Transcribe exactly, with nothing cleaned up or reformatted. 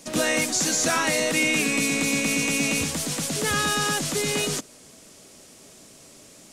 Blame society.